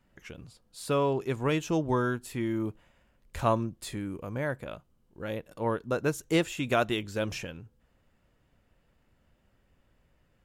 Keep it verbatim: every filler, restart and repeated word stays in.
restrictions. So if Rachel were to come to America, right? Or that's if she got the exemption.